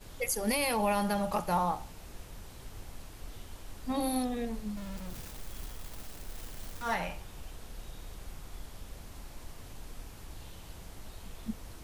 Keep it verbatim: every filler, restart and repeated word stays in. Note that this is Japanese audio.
ですよね、オランダの方。うーん。はい。